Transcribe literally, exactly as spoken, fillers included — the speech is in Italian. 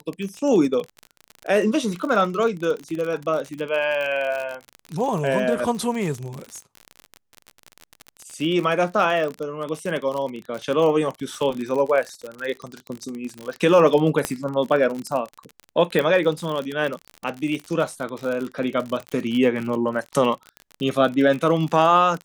più fluido. Eh, invece siccome l'Android si deve si deve buono eh, contro il consumismo questo. Sì, ma in realtà è per una questione economica, cioè loro vogliono più soldi, solo questo, non è che contro il consumismo, perché loro comunque si fanno pagare un sacco. Ok, magari consumano di meno, addirittura sta cosa del caricabatterie che non lo mettono mi fa diventare un pazzo,